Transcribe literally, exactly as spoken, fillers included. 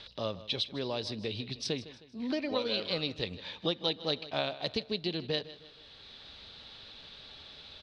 of just realizing that he could say literally Whatever. anything. Like, like, like, uh, I think we did a bit